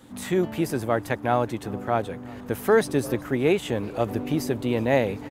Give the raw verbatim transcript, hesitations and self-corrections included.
two pieces of our technology to the project. The first is the creation of the piece of D N A